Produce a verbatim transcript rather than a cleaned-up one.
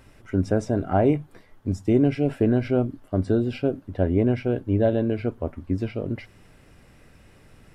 Prinzessin Ai ins Dänische, Finnische, Französische, Italienische, Niederländische, Portugiesische und